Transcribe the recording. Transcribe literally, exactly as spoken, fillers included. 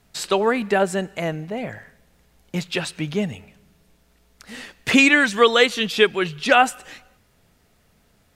Story doesn't end there. It's just beginning. Peter's relationship was just